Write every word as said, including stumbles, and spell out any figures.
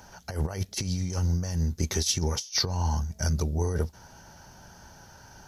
I write to you young men because you are strong, and the word of